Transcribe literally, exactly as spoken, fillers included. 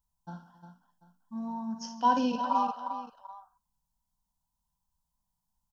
아, 아, 집 파리, 아,